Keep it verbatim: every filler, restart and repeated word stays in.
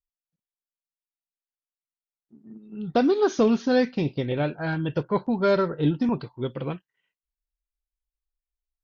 Mm, También los Souls-like en general. Ah, me tocó jugar, el último que jugué, perdón.